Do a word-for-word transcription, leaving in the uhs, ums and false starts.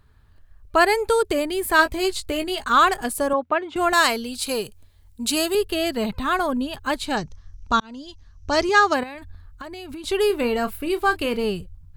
પરંતુ તેની સાથે જ તેની આડઅસરો પણ જોડાયેલી છે, જેવી કે રહેઠાણોની અછત, પાણી, પર્યાવરણ અને વીજળી વેડફવી વગેરે.